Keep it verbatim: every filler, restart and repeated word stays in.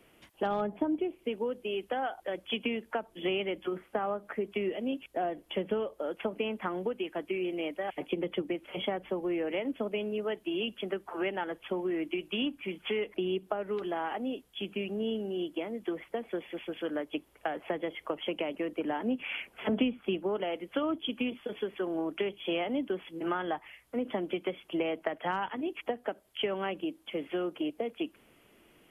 Now, some just go data, Chidu Cup Red to Sour Kutu, any Chezo Sotin Tango de Kadu in it, Chinda to be Sasha Toguyoren, so then you were the Chinda Kuena Togu, do the the Parula, any Chiduni again, Dosta, so sociologic Sajas Kopshagayo Delani, some Sivo led, so Chidu Soso Dirche, any dos Mimala, and it's some just let that, and it's the Capchonga get Chezo get